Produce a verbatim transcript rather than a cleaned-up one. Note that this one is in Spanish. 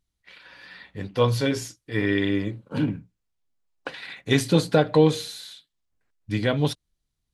Entonces, eh, estos tacos, digamos,